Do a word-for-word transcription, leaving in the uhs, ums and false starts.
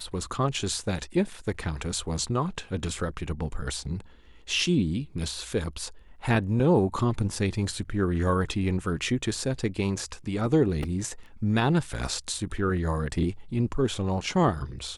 was conscious that if the Countess was not a disreputable person, she, Miss Phipps, had no compensating superiority in virtue to set against the other lady's manifest superiority in personal charms.